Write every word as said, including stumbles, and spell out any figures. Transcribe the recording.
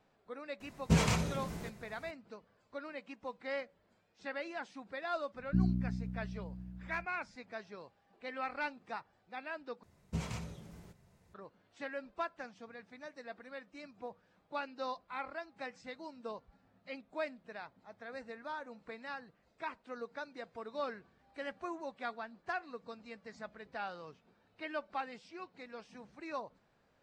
con un equipo con otro temperamento, con un equipo que se veía superado, pero nunca se cayó, jamás se cayó, que lo arranca ganando, se lo empatan sobre el final del primer tiempo, cuando arranca el segundo, encuentra a través del V A R un penal, Castro lo cambia por gol, que después hubo que aguantarlo con dientes apretados, que lo padeció, que lo sufrió.